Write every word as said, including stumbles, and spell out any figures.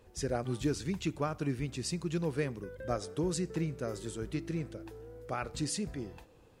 Será nos dias vinte e quatro e vinte e cinco de novembro, das doze e trinta às dezoito e trinta. Participe!